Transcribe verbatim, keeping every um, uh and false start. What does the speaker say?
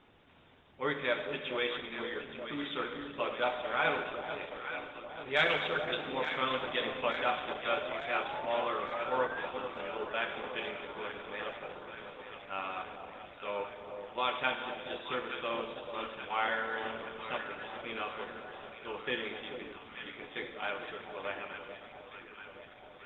Or you could have a situation where your two circuits plugged up or idle circuit. The idle circuit is more prone to getting plugged up because you have smaller orifices and little vacuum fittings that go into the manifold. Uh, so a lot of times you can just service those, run some wire and something to clean up with little fittings. You can, you can fix the idle circuit while I have it.